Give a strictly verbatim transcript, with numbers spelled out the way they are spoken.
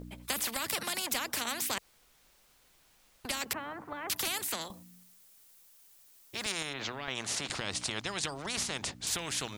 That's rocketmoney.com slash dot com slash cancel. It is Ryan Seacrest here. There was a recent social